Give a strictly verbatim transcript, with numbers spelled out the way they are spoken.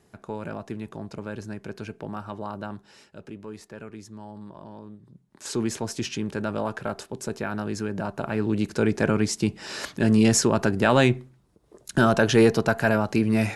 ako relatívne kontroverznej, pretože pomáha vládam pri boji s terorizmom, v súvislosti s čím teda veľakrát v podstate analyzuje dáta aj ľudí, ktorí teroristi nie sú a tak ďalej. Takže je to taká relatívne